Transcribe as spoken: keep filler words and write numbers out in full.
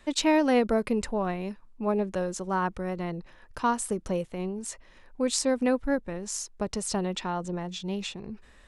the chair lay a broken toy, one of those elaborate and costly playthings which serve no purpose but to stun a child's imagination.